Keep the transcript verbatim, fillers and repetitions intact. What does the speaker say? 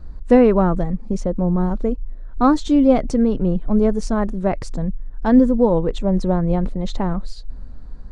"Very well, then," he said more mildly. "Ask Juliet to meet me on the other side of the Rexton, under the wall which runs around the unfinished house."